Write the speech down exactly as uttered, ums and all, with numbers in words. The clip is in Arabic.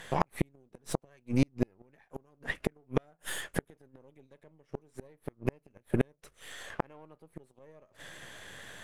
عارفينه ده لسه طالع جديد، ونح- ونقعد نحكي لهم بقى فكره ان الراجل ده كان مشهور ازاي في بدايه الالفينات. انا وانا طفل صغير